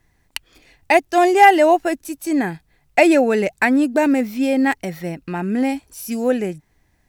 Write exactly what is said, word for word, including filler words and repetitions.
Etɔ̃lia le woƒe titina eye wòle anyigbame vie na eve mamlɛ siwo le